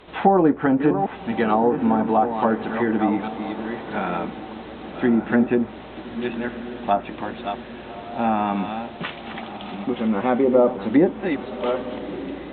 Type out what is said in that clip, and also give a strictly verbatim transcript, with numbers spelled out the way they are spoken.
poorly printed. Again, all of my black parts appear to be uh, three D printed, plastic parts, um, which I'm not happy about, but so be it.